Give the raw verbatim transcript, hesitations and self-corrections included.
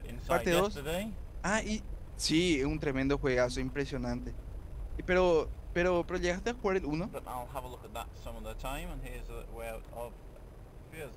Parte dos. Ah, y sí, es un tremendo juegazo, impresionante. Y pero, pero, pero llegaste a jugar el uno.